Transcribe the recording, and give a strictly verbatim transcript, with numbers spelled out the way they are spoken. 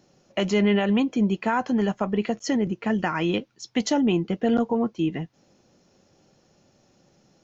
È generalmente indicato nella fabbricazione di caldaie, specialmente per locomotive.